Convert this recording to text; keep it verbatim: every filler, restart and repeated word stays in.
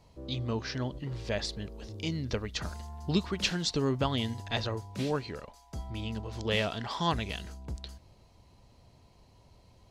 emotional investment within the return. Luke returns to the rebellion as a war hero, meeting up with Leia and Han again.